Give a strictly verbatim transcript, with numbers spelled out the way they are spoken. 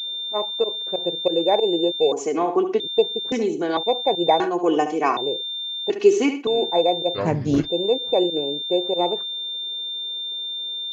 fatto, cioè, per collegare le due cose, no? Col per- perfezionismo è una sorta di danno collaterale, perché se tu hai l'A D H D, tendenzialmente se una persona